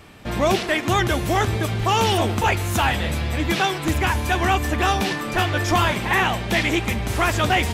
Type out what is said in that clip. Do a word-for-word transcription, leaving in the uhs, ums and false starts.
Rope, they learn to work the pole! So fight Simon! And if he moans he's got nowhere else to go, tell him to try hell! Maybe he can crash on they